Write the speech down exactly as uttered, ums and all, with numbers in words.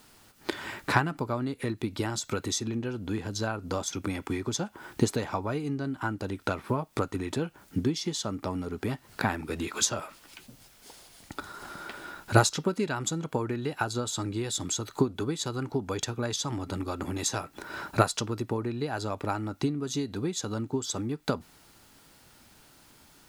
खाना पकाउने LP gas प्रति सिलिन्डर दुई हजार दस रुपियाँ पुगेको छ। त्यस्तै हवाई इन्धन आन्तरिकतर्फ प्रति लिटर दुई सय सन्ताउन्न रुपियाँ कायम गरिएको छ। राष्ट्रपति रामचन्द्र पौडेलले आज संघीय संसदको दुवै सदनको बैठकलाई सम्बोधन गर्नुहुनेछ। राष्ट्रपति पौडेलले आज अपराह्न तीन बजे दुवै सदनको संयुक्त